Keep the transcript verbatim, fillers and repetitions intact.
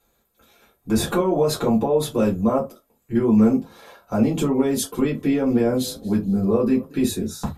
The score was composed by Matt Uelmen and integrates creepy ambience with melodic pieces.